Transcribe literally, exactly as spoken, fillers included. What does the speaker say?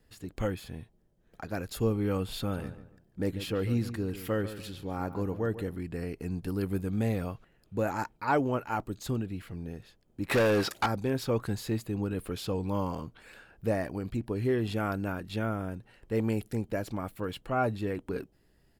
person. I got a twelve-year-old son, making sure he's good first, which is why I go to work every day and deliver the mail. But I, I want opportunity from this because I've been so consistent with it for so long that when people hear John Not John, they may think that's my first project, but